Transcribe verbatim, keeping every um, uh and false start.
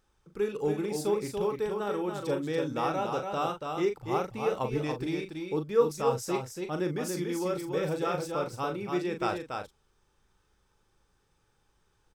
April ઓગણીસો ઇઠ્ઠોતેરના રોજ જન્મેલ લારા દત્તા એક ભારતીય અભિનેત્રી, ઉદ્યોગ સાહસિક અને મિસ યુનિવર્સ બે હજાર સ્પર્ધાની વિજેતા છે.